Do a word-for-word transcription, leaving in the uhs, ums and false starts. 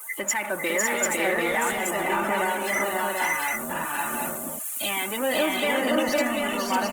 the type of berries that we found, and it was, it was very interesting.